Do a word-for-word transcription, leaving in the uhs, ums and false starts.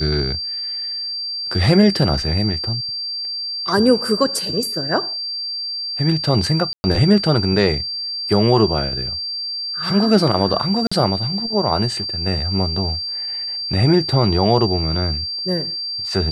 그, 그 해밀턴 아세요? 해밀턴? 아니요, 그거 재밌어요? 해밀턴 생각보다 해밀턴은 근데 영어로 봐야 돼요. 한국에서는 아마도 아, 한국에서 아마도 한국어로 안 했을 텐데 한 번도. 근데 해밀턴 영어로 보면은 네. 진짜